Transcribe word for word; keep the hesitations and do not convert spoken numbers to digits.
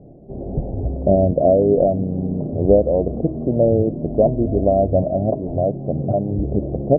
And I um, read all the picks you made, the drum beat you like. I'm, I'm happy you like them. Um, you picked the